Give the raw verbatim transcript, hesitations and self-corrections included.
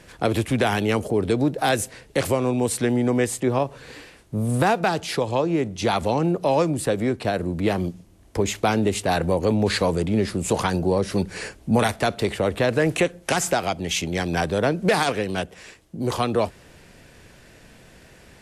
البته تو دهنی هم خورده بود از اخوان المسلمین و مصری ها و بچه های جوان. آقای موسوی و کروبی هم پشتبندش در واقع مشاورینشون، سخنگوهاشون مرتب تکرار کردن که قصد عقب نشینی هم ندارن، به هر قیمت میخوان راه